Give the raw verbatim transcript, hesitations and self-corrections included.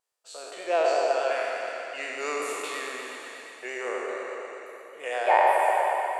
So in two thousand nine, you moved to New York. Yeah. Yes.